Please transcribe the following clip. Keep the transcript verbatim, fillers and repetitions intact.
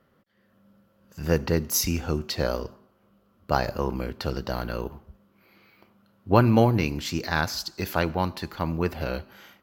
The Dead Sea Hotel by Omer Toledano. One morning she asked if I want to come with her